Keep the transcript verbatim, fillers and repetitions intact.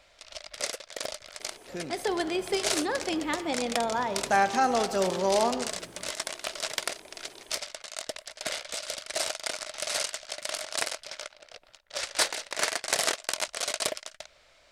ขึ้น And so when they sing, nothing happened in their life. แต่ถ้าเราจะร้อง